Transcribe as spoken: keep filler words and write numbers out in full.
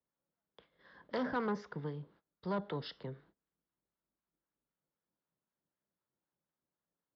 Эхо Москвы. Платошкин.